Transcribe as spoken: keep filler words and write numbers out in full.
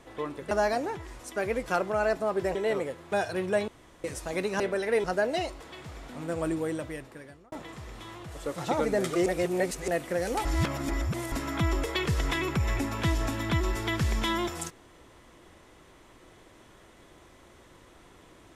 tone එක දාගන්න spaghetti කාබෝනාරාත් තමයි අපි දැන් මේක රෙඩ් ලයින් ස්පැගටි හරිබල් එකට හදන්නේ මම දැන් ඔලිව් ඔයිල් අපි ඇඩ් කරගන්නවා අපි දැන් මේක නෙක්ස්ට් ඇඩ් කරගන්නවා